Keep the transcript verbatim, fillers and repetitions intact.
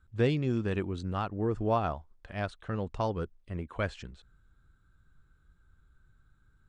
They knew that it was not worthwhile to ask Colonel Talbot any questions.